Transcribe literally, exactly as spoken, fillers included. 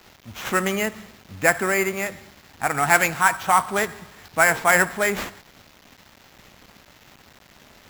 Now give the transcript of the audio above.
trimming it, decorating it, I don't know, having hot chocolate by a fireplace.